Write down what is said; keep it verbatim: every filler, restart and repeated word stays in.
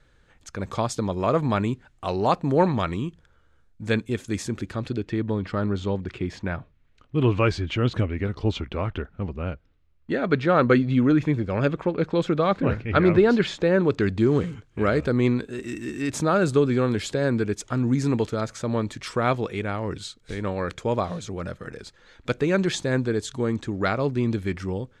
It's going to cost them a lot of money, a lot more money than if they simply come to the table and try and resolve the case now. Little advice to the insurance company, get a closer doctor. How about that? Yeah, but John, but do you really think they don't have a, cl- a closer doctor? Like, I mean, they understand what they're doing, yeah. right? I mean, it's not as though they don't understand that it's unreasonable to ask someone to travel eight hours, you know, or twelve hours or whatever it is. But they understand that it's going to rattle the individual.